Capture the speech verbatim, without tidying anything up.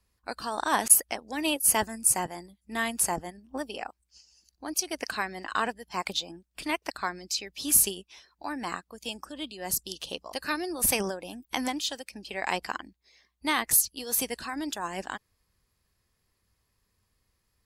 or call us at one eight seven seven, nine seven, Livio. Once you get the Karman out of the packaging, connect the Karman to your P C or Mac with the included U S B cable. The Karman will say loading and then show the computer icon. Next, you will see the Karman drive on